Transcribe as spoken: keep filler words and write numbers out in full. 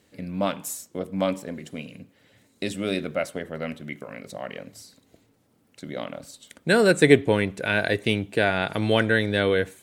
in months, with months in between, is really the best way for them to be growing this audience, to be honest. No, that's a good point. Uh, I think uh, I'm wondering, though, if